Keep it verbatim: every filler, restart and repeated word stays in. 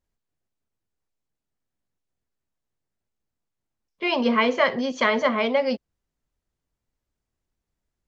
对，你还想你想一想，还有那个